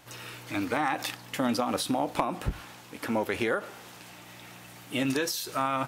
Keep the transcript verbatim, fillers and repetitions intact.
And that turns on a small pump. We come over here. In this uh,